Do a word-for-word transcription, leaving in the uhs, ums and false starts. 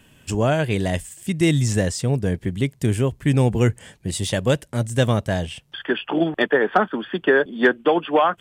joueurs et la fidélisation d'un public toujours plus nombreux. Monsieur Chabot en dit davantage. Ce que je trouve intéressant, c'est aussi qu'il y a d'autres joueurs